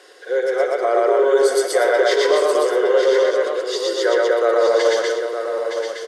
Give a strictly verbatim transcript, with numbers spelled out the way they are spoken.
Evet, evet, kargo lojistik yaklaşımlar